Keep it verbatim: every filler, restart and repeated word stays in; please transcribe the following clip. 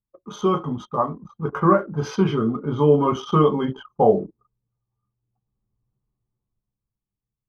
circumstance, the correct decision is almost certainly to fold.